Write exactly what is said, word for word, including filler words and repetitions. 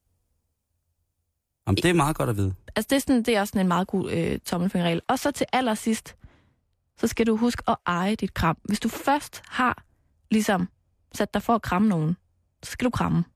Jamen, det er meget godt at vide. Altså, det er, sådan, det er også sådan en meget god øh, tommelfingerregel. Og så til allersidst, så skal du huske at eje dit kram. Hvis du først har ligesom sat dig for at kramme nogen, så skal du kramme.